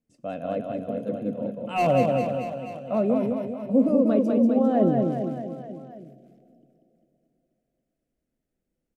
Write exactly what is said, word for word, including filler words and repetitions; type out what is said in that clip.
It's fine. I like playing for other people. Oh, oh yeah. Oh, my team won.